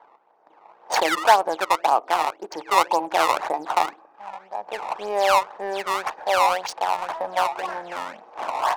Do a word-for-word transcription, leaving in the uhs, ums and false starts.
神造的这个祷告一直做工在我身上。Let us hear through this prayer salvation working in me.